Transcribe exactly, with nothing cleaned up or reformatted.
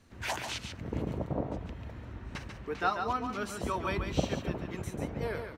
With that one, most of your weight is shifted into the air.